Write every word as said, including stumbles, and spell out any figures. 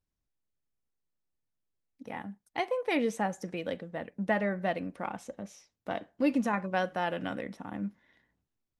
Yeah. I think there just has to be like a vet better vetting process, but we can talk about that another time.